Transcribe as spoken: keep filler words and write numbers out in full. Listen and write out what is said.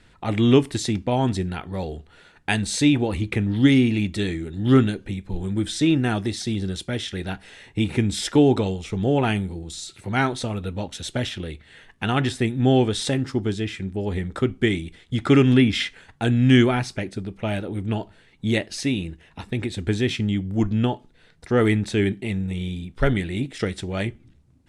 I'd love to see Barnes in that role and see what he can really do and run at people. And we've seen now this season especially that he can score goals from all angles, from outside of the box especially. And I just think more of a central position for him could be, you could unleash a new aspect of the player that we've not yet seen. I think it's a position you would not throw into in, in the Premier League straight away.